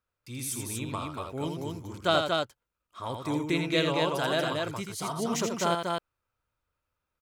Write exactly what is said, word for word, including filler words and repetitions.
तीं सुणीं म्हाका पळोवन गुंगुरतात. हांव तेवटेन गेलों जाल्यार म्हाका तीं चाबूंक शकतात.